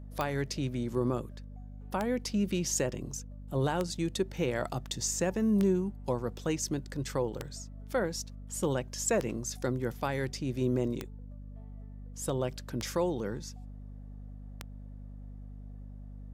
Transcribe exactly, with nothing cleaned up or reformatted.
Fire T V Remote. Fire T V Settings allows you to pair up to seven new or replacement controllers. First, select Settings from your Fire T V menu. Select Controllers,